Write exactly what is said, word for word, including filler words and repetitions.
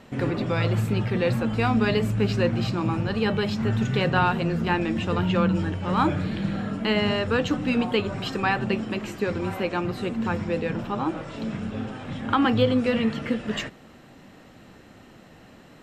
Ayakkabıcı böyle sneakerları satıyor. Böyle special edition olanları ya da işte Türkiye'ye daha henüz gelmemiş olan Jordan'ları falan. Ee, böyle çok bir ümitle gitmiştim. Bayağıdır da gitmek istiyordum. Instagram'da sürekli takip ediyorum falan. Ama gelin görün ki kırk buçuk